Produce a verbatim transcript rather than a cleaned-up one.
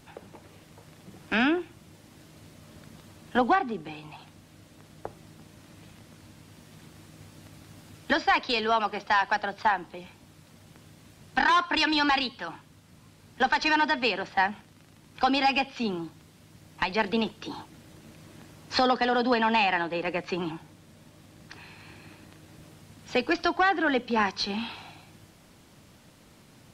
Mm? Lo guardi bene. Lo sa chi è l'uomo che sta a quattro zampe? Proprio mio marito. Lo facevano davvero, sa? Come i ragazzini, ai giardinetti. Solo che loro due non erano dei ragazzini. Se questo quadro le piace,